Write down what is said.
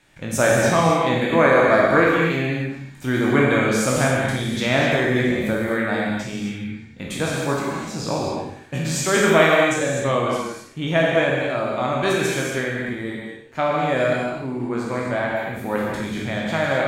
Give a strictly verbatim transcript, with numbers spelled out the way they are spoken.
inside his home in Nagoya by breaking in through the windows sometime between January thirtieth and February nineteenth in two thousand fourteen. This is old. And destroyed the violins and bows. He had been uh, on a business trip during the period. Kawamiya, who was going back and forth between Japan and China,